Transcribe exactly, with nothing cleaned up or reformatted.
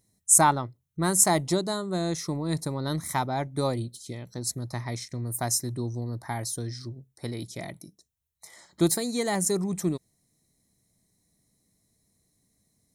سلام، من سجادم و شما احتمالاً خبر دارید که قسمت هشتم فصل دوم پرساژ رو پلی کردید. لطفاً یه لحظه روتون